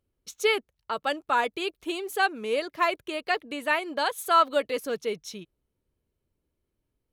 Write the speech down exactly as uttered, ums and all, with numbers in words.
निश्चित! अपन पार्टीक थीमसँ मेल खाइत केकक डिजाइन दऽ सभगोटे सोचैत छी।